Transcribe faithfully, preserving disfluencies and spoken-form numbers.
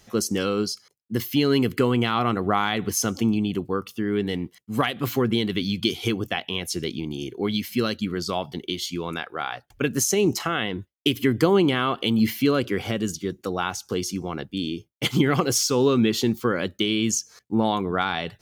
cyclist knows the feeling of going out on a ride with something you need to work through. And then right before the end of it, you get hit with that answer that you need, or you feel like you resolved an issue on that ride. But at the same time, if you're going out and you feel like your head is the last place you want to be, and you're on a solo mission for a day's long ride,